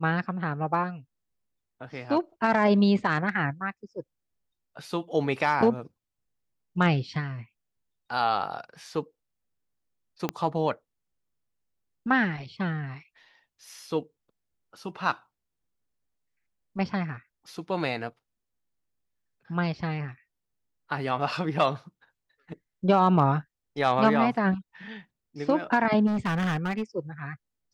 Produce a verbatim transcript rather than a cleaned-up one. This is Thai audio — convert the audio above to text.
มาคำถามเราบ้างโอเคครับซุปอะไรมีสารอาหารมากที่สุดซุปโอเมก้าซุปครับไม่ใช่เอ่อซุปซุปข้าวโพดไม่ใช่ซุปซุปผักไม่ใช่ค่ะซูเปอร์แมนครับไม่ใช่ค่ะอ่ะยอมแล้วครับยอมยอมเหรอยอมคยรัอบมยอมง่ายจังนึกซุปไม่อะไรมีสารอาหารมากที่สุดนะคะ